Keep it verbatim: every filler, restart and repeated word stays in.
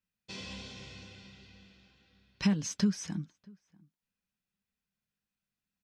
Pälstussen.